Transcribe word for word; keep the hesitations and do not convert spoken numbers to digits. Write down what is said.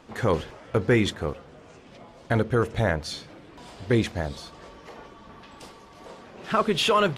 Coat, a beige coat. And a pair of pants. Beige pants. How could Sean have